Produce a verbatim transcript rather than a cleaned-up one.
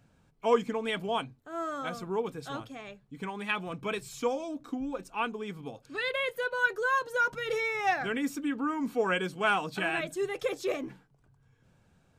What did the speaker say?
Oh, you can only have one. Oh. That's the rule with this one. Okay. You can only have one, but it's so cool, it's unbelievable. We need some more globes up in here! There needs to be room for it as well, Chad. All right, to the kitchen.